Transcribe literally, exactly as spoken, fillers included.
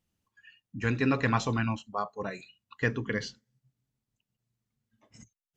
Yo entiendo que más o menos va por ahí. ¿Qué tú crees?